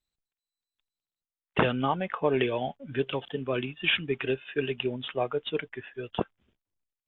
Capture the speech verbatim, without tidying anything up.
Der Name Caerleon wird auf den walisischen Begriff für Legionslager zurückgeführt.